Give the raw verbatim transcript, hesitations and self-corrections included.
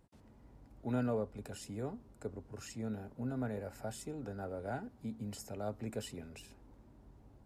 Una nova aplicació que proporciona una manera fàcil de navegar i instal·lar aplicacions.